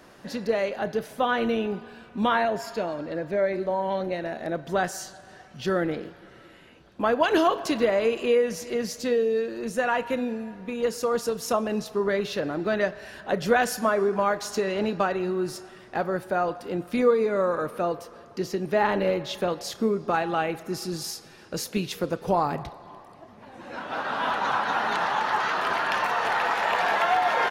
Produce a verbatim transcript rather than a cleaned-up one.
Today, a defining milestone in a very long and a, and a blessed journey. My one hope today is, is, to, is that I can be a source of some inspiration. I'm going to address my remarks to anybody who's ever felt inferior or felt disadvantaged, felt screwed by life. This is a speech for the Quad.